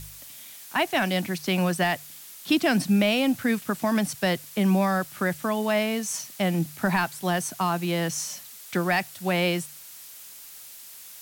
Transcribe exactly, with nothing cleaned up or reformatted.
I found interesting was that ketones may improve performance, but in more peripheral ways and perhaps less obvious direct ways.